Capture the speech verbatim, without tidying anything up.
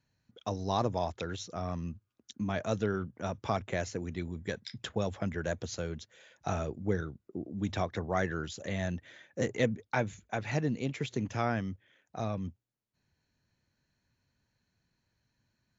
a lot of authors. Um, my other uh, podcast that we do, we've got twelve hundred episodes uh, where we talk to writers, and it, I've I've had an interesting time. Um,